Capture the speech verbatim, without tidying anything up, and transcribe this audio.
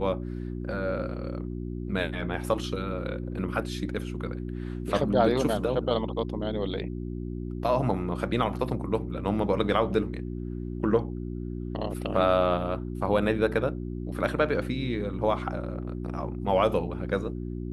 هو آه ما ما يحصلش آه ان محدش يتقفش وكده يعني. بيخبي عليهم فبتشوف يعني، ده. بيخبي على مراتاتهم يعني ولا ايه؟ اه هم مخبيين على مراتاتهم كلهم، لان هم بقول لك بيلعبوا بديلهم يعني كلهم. اه ف... تمام. فهو النادي ده كده، وفي الاخر بقى بيبقى فيه اللي هو ح- موعظه وهكذا.